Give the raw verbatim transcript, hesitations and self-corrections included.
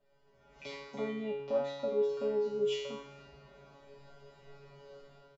а нет, просто русская озвучка.